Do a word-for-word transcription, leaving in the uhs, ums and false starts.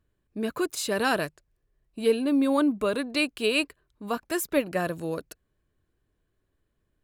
مےٚ کھوٚت شرارت ییٚلہ نہٕ میون برتھ ڈے کیک وقتس پیٹھ گرٕ ووت۔